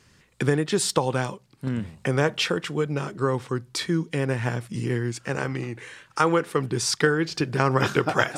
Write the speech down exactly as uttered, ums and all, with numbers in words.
And then it just stalled out. Mm. And that church would not grow for two and a half years. And I mean, I went from discouraged to downright depressed.